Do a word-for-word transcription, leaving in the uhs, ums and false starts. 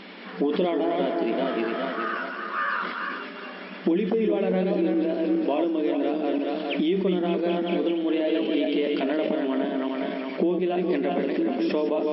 உத்திராட்டாத்திரி ஒளிப்பதிவாளராக பாலு மகேந்திரா இயக்குநராக முதல் முறையாக இயக்கிய கன்னட படமான கோகிலா என்ற படத்தில் சோபா